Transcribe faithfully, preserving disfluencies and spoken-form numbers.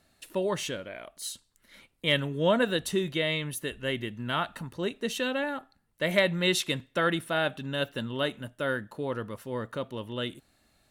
four shutouts. In one of the two games that they did not complete the shutout, they had Michigan thirty-five to nothing late in the third quarter before a couple of late